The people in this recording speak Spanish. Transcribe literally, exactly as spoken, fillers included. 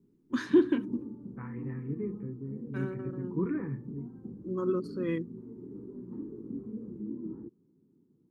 A ver, a ver, entonces, lo que se te Ah, ocurra. no lo sé.